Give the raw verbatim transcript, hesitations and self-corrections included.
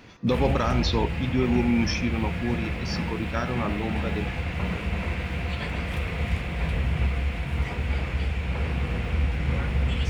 Dopo pranzo i due uomini uscirono fuori e si coricarono all'ombra del fuoco.